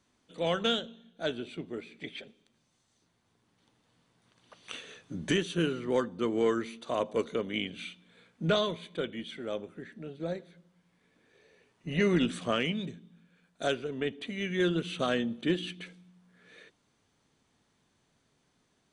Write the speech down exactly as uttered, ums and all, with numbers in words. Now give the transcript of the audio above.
corner as a superstition. This is what the word sthapaka means. Now study Sri Ramakrishna's life. You will find, as a material scientist,